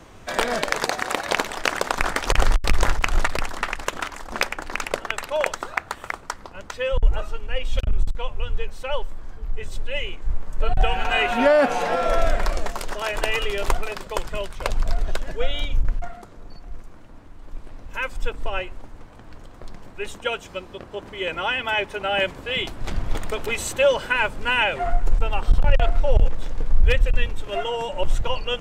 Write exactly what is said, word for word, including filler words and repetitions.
And of course, until as a nation Scotland itself is free from domination yes. by an alien political culture, we have to fight this judgment that put me in. I am out and I am free. But we still have now, from a higher court, written into the law of Scotland